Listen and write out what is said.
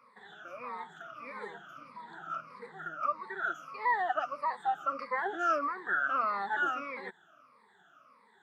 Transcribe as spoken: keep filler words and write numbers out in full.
Oh, look at us. Yeah, that was outside Sunday Ground. Yeah, I remember. Oh, I had to see you.